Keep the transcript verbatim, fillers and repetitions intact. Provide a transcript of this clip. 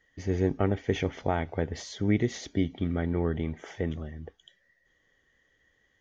This is an unofficial flag by the Swedish-speaking minority in Finland.